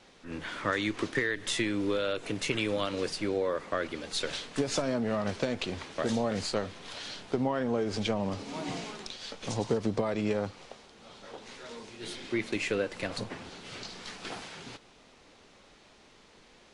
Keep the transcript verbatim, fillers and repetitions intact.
Are you prepared to uh, continue on with your argument, sir? Yes, I am, Your Honor. Thank you. Right. Good morning, sir. Good morning, ladies and gentlemen. Good morning. I hope everybody... Uh... Just briefly show that to counsel.